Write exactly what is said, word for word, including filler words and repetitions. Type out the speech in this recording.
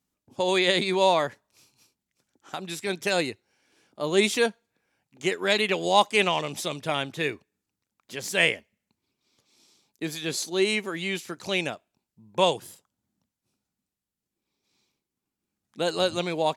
Oh, yeah, you are. I'm just going to tell you. Alicia, get ready to walk in on them sometime, too. Just saying. Is it a sleeve or used for cleanup? Both. Let, let, let me walk